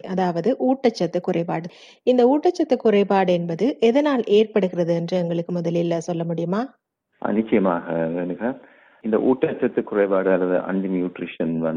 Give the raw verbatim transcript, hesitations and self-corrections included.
அதாவது ஊட்டச்சத்து குறைபாடு. இந்த ஊட்டச்சத்து குறைபாடு என்பது எதனால் ஏற்படுகிறது என்று எங்களுக்கு முதலில் சொல்ல முடியுமா? நிச்சயமாக. இந்த ஊட்டச்சத்து குறைபாடு அல்லது அன்நியூட்ரிஷன்